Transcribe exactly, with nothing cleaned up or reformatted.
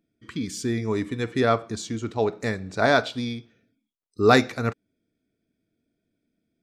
piecing, or even if you have issues with how it ends, I actually like and